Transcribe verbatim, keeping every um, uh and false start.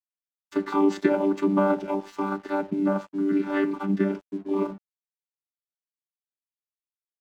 Verkauft der Automat auch Fahrkarten nach Mülheim an der Ruhr?